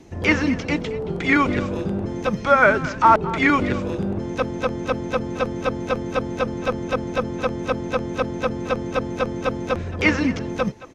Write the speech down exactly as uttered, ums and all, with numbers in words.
Isn't it beautiful? The birds are beautiful. The the the the the the the the the the the the the the the the the the the the isn't the